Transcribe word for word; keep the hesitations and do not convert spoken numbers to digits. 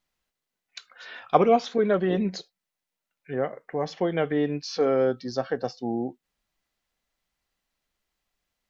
Aber du hast vorhin erwähnt, ja, du hast vorhin erwähnt, äh, die Sache, dass du